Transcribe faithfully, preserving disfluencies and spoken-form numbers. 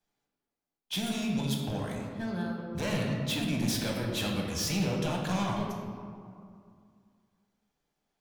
Judy was boring. Hello. Then Judy discovered Chumba Casino dot com.